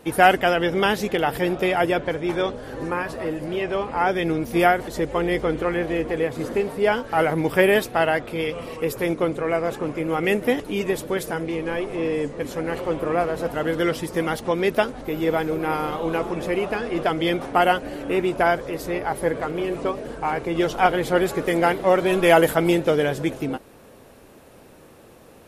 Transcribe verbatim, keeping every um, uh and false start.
Cada vez más y que la gente haya perdido más el miedo a denunciar. Se pone controles de teleasistencia a las mujeres para que estén controladas continuamente y después también hay eh, personas controladas a través de los sistemas Cometa que llevan una, una pulserita y también para evitar ese acercamiento a aquellos agresores que tengan orden de alejamiento de las víctimas.